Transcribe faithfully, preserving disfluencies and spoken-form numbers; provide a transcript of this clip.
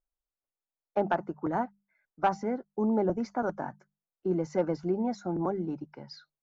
En particular, va ser un melodista dotat, i les seves línies són molt líriques.